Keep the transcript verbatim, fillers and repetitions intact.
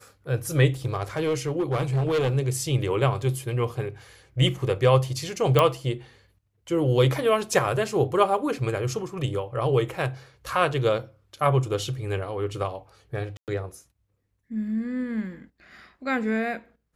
呃自媒体嘛，他就是为完全为了那个吸引流量，就取那种很离谱的标题。其实这种标题就是我一看就知道是假的，但是我不知道他为什么假，就说不出理由。然后我一看他的这个 U P 主的视频呢，然后我就知道原来是这个样子。嗯，我感觉